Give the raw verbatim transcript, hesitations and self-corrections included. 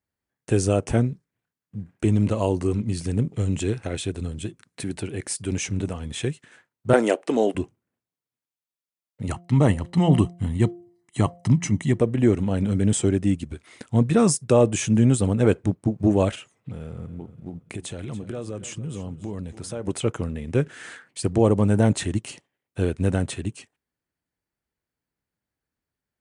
De zaten benim de aldığım izlenim önce, her şeyden önce Twitter X dönüşümde de aynı şey. Ben yaptım oldu. Yaptım ben yaptım oldu. Yani yap, yaptım çünkü yapabiliyorum aynı Ömer'in söylediği gibi. Ama biraz daha düşündüğünüz zaman evet bu bu, bu var. Ee, bu, bu geçerli ama biraz daha düşündüğünüz zaman bu örnekte Cybertruck örneğinde işte bu araba neden çelik? Evet neden çelik?